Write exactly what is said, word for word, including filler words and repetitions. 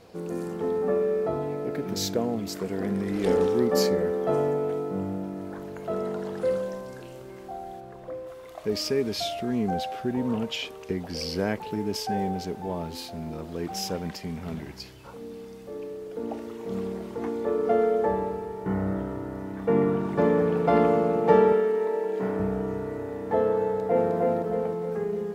Look at the stones that are in the uh, roots here. They say the stream is pretty much exactly the same as it was in the late seventeen hundreds.